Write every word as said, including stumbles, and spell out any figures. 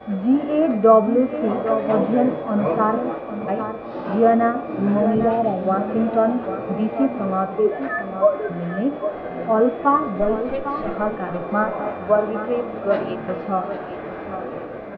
G A W C অধ্যয়ন অনুসাर गियाना Manila Washington DC सँग मिल्ने अल्फा वैश्विक सहरका रूपमा वर्गीकृत गरिएको छ।